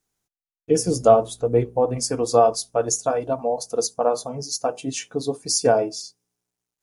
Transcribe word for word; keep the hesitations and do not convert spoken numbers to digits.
Esses dados também podem ser usados para extrair amostras para ações estatísticas oficiais.